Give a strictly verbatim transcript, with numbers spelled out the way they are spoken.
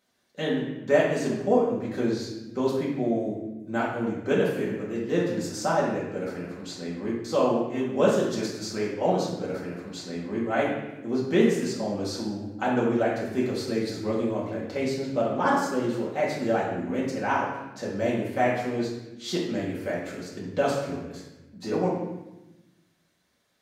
And that is important because those people not only benefited, but they lived in a society that benefited from slavery. So it wasn't just the slave owners who benefited from slavery, right? It was business owners who, I know we like to think of slaves as working on plantations, but a lot of slaves were actually like rented out to manufacturers, ship manufacturers, industrialists. There were